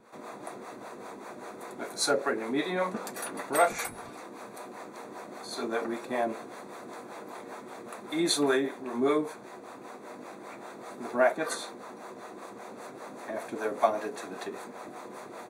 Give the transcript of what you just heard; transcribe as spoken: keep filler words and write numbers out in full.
with the separating medium brush so that we can easily remove the brackets after they're bonded to the teeth.